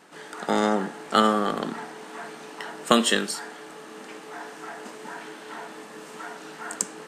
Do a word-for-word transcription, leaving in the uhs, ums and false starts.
um, um, functions.